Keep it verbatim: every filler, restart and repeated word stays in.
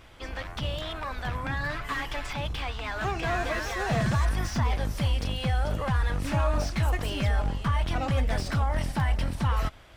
In the game on the run, I can take a yellow oh, gun. No, life inside the video, running from no, Scorpio. I can beat the score if I can follow.